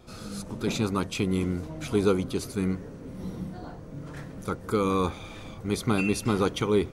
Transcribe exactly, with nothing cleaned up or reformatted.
skutečně s nadšením, šli za vítězstvím. Tak my jsme, my jsme začali